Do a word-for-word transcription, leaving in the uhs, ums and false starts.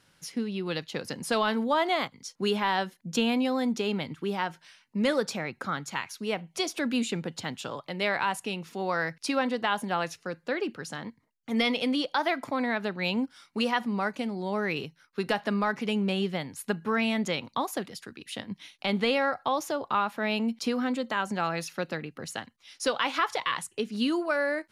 who you would have chosen. So on one end, we have Daniel and Damon. We have military contacts. We have distribution potential. And they're asking for two hundred thousand dollars for thirty percent. And then in the other corner of the ring, we have Mark and Lori. We've got the marketing mavens, the branding, also distribution. And they are also offering two hundred thousand dollars for thirty percent. So I have to ask, if you were